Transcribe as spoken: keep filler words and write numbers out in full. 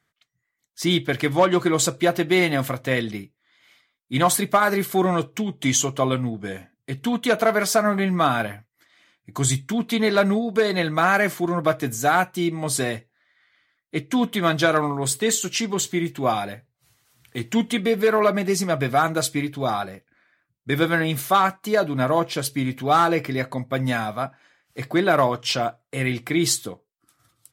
Sì, perché voglio che lo sappiate bene, o fratelli. I nostri padri furono tutti sotto alla nube, e tutti attraversarono il mare, e così tutti nella nube e nel mare furono battezzati in Mosè, e tutti mangiarono lo stesso cibo spirituale, e tutti bevvero la medesima bevanda spirituale. Bevevano infatti ad una roccia spirituale che li accompagnava, e quella roccia era il Cristo.